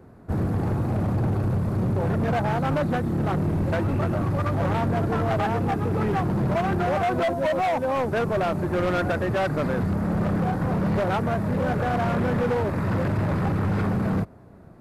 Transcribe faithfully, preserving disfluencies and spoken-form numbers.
मेरा ख्याल है शायद बिल्कुल आपसे जो ना टटे चाट कर रहे